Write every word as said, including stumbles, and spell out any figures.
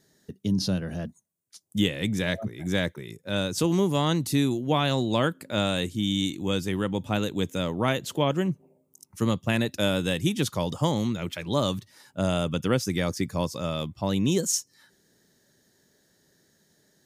inside her head. Yeah, exactly, okay. exactly. Uh, so we'll move on to Weil Lark. Uh, he was a rebel pilot with a Riot Squadron from a planet uh, that he just called home, which I loved, uh, but the rest of the galaxy calls uh, Polyneus.